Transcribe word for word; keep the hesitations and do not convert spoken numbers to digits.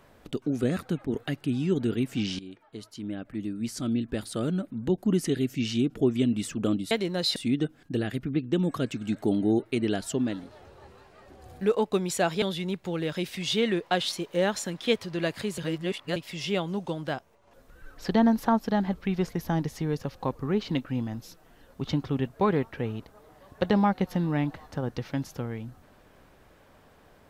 Ouverte pour accueillir des réfugiés. Estimés à plus de huit cent mille personnes, beaucoup de ces réfugiés proviennent du Soudan du Sud, de la République démocratique du Congo et de la Somalie. Le Haut Commissariat des Nations Unies pour les réfugiés, le H C R, s'inquiète de la crise des réfugiés en Ouganda. Sudan and South Sudan had previously signed a series of cooperation agreements, which included border trade, but the markets in rank tell a different story.